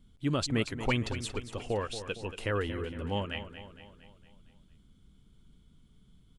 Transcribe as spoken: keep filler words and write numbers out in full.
You must make acquaintance with the horse that will carry you in the morning.